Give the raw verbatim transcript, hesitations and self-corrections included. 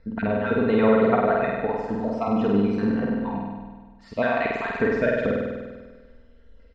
And I know that they already have like headquarters in Los Angeles and, and um, et cetera, et cetera.